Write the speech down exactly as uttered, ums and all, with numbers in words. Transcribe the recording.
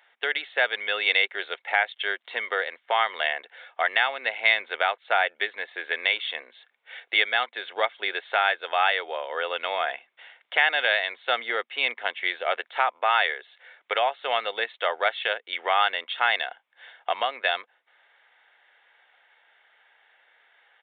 thirty-seven million acres of pasture, timber, and farmland are now in the hands of outside businesses and nations. The amount is roughly the size of Iowa or Illinois. Canada and some European countries are the top buyers, but also on the list are Russia, Iran, and China. Among them,